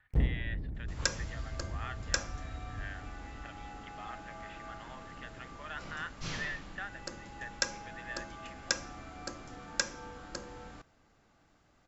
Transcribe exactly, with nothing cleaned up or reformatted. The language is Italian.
e sotto le difese di avanguardia, eh, Stravinsky, Bartok, Szymanowski, altro ancora, ha in realtà dal punto di vista tecnico delle radici molto